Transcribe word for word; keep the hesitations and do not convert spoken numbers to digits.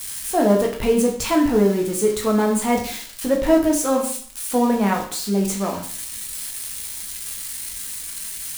Fuller that pays a temporary visit to a man's head for the purpose of falling out later on.